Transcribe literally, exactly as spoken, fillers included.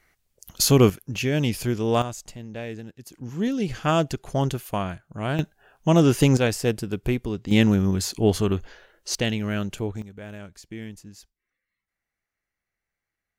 sort of journey through the last ten days, and it's really hard to quantify, right? One of the things I said to the people at the end when we were all sort of standing around talking about our experiences